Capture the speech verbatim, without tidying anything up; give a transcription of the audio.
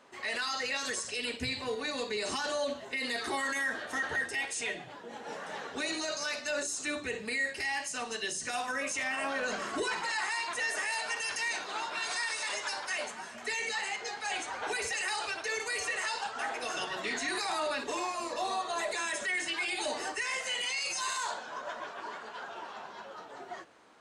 and all the other skinny people, we will be huddled in the corner for protection. We look like those stupid meerkats on the Discovery Channel. We look, what the heck just happened today? Oh my God, he got hit in the face. Dude got hit in the face. We should help him, dude. We should help him. I can go help him, dude. You go home and, oh, oh my gosh, there's an eagle. There's an eagle!